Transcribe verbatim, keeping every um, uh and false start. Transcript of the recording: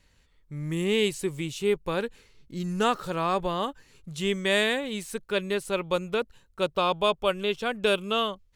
में इस विशे पर इन्ना खराब आं जे में इस कन्नै सरबंधत कताबां पढ़ने शा डरना आं।